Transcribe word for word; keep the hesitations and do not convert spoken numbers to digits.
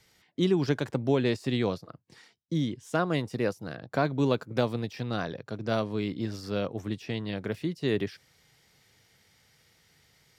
Или уже как-то более серьезно? И самое интересное, как было, когда вы начинали, когда вы из э, увлечения граффити решили